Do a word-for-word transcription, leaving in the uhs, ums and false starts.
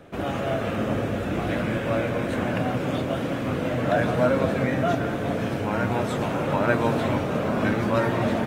Mübarek olsun. Mübarek olsun. Mübarek olsun. Mübarek olsun.